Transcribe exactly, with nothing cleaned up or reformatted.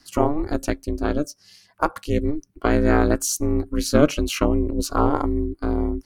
Strong äh, Tag Team Titles abgeben bei der letzten Resurgence Show in den U S A am äh,